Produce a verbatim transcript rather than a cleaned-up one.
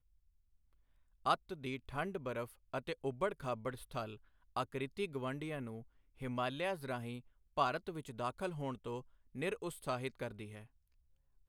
ਅੱਤ ਦੀ ਠੰਢ ਬਰਫ਼ ਅਤੇ ਉਬੜ ਖਾਬੜ ਸਥਲ ਆਕ੍ਰਿਤੀ ਗਵਾਂਢੀਆਂ ਨੂੰ ਹਿਮਾਲੀਆਜ਼ ਰਾਹੀਂ ਭਾਰਤ ਵਿੱਚ ਦਾਖਲ ਹੋਣ ਤੋਂ ਨਿਰਉਤਸਾਹਿਤ ਕਰਦੀ ਹੈ।